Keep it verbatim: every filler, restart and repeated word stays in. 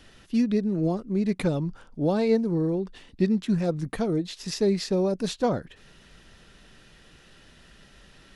If you didn't want me to come, why in the world didn't you have the courage to say so at the start?